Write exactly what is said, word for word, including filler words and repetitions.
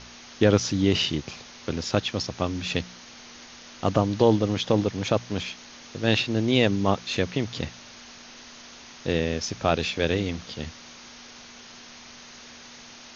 Yarısı yeşil. Böyle saçma sapan bir şey. Adam doldurmuş doldurmuş atmış. Ben şimdi niye ma- şey yapayım ki? Ee, sipariş vereyim ki?